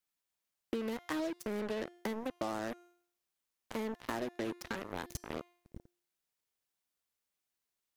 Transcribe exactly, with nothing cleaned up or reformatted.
We met Alexander in the bar and had a great time last night.